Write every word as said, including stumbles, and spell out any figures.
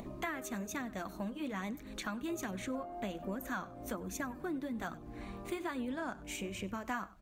大墙下的红玉兰、长篇小说《北国草》、走向混沌等。非凡娱乐实时报道。